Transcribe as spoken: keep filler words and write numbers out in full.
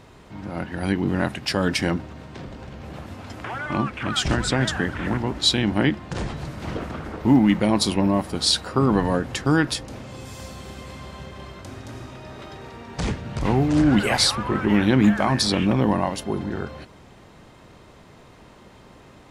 Out here, I think we're going to have to charge him. Well, let's try side scraping. We're about the same height. Ooh, he bounces one off this curve of our turret. Oh, yes, we're doing him. He bounces another one off us. Boy, we are